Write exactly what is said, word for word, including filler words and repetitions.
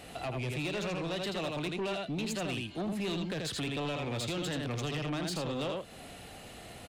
Avui a Figueres el rodatge de la pel·lícula Miss Dalí, un film que explica les relacions entre els dos germans Salvador